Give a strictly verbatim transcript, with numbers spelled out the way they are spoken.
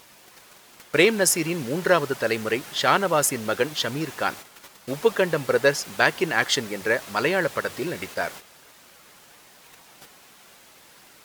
Frame நசீரின் மூன்றாவது தலைமுறை ஷானவாஸின் மகன் Sameer Khan, உப்புக்கண்டம் brothers back in action என்ற மலையாள படத்தில் நடித்தார்.